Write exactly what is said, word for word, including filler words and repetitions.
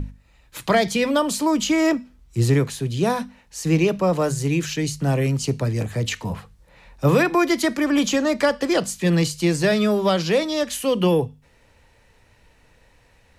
В противном случае, изрек судья, свирепо воззрившись на Ренти поверх очков, вы будете привлечены к ответственности за неуважение к суду.